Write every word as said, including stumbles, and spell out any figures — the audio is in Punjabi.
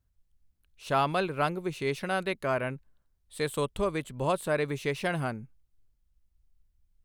ਸ਼ਾਮਲ ਰੰਗ ਵਿਸ਼ੇਸ਼ਣਾਂ ਦੇ ਕਾਰਨ ਸੇਸੋਥੋ ਵਿੱਚ ਬਹੁਤ ਸਾਰੇ ਵਿਸ਼ੇਸ਼ਣ ਹਨ।